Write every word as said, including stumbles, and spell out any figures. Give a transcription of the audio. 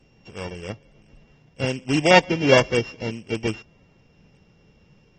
earlier. And we walked in the office, and it was